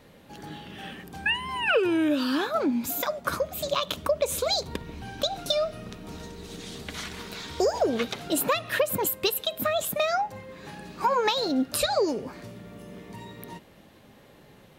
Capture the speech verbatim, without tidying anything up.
I'm so cozy I can go to sleep. Thank you. Ooh, is that Christmas biscuits I smell? Homemade too.